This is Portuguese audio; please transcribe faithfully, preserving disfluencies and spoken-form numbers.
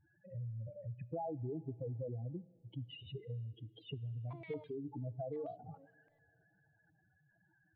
é, é tipo A e B do País Olhado, que, é, que, que chegaram várias pessoas e começaram a